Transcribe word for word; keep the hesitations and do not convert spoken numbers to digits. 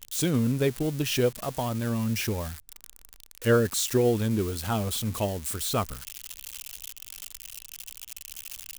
Soon they pulled the ship up on their own shore. Eric strolled into his house and called for supper.